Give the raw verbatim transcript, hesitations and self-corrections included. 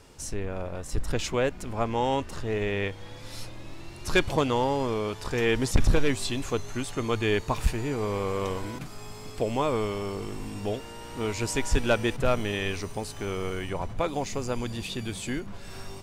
C'est euh, c'est très chouette, vraiment, très, très prenant, euh, très, mais c'est très réussi une fois de plus. Le mode est parfait. Euh, pour moi, euh, bon, euh, je sais que c'est de la bêta, mais je pense qu'il n'y aura pas grand chose à modifier dessus.